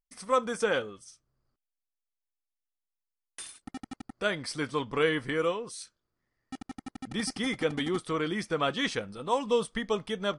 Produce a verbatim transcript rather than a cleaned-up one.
from the cells. Thanks, little brave heroes. This key can be used to release the magicians and all those people kidnapped